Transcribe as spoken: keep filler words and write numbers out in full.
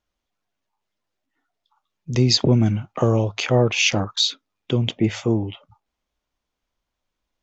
These women are all card sharks, don't be fooled.